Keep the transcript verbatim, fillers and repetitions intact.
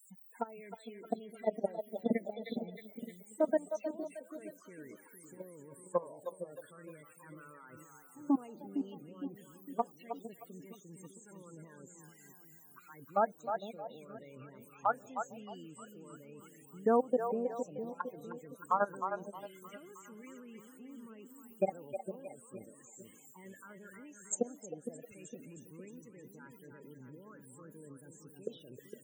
prior to any type of intervention. So, but tell us the criteria for referral for a cardiac M R I. Who might need one? What types of conditions if someone has high blood pressure, or they have heart disease, or they know the basic blockages of arteries? Tell us really who might get a referral for this. And are there any symptoms that a patient would bring to their doctor that would warrant further investigation